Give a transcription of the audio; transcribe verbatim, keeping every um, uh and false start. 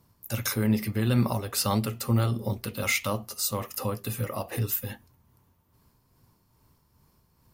Der König-Willem-Alexander-Tunnel unter der Stadt sorgt heute für Abhilfe.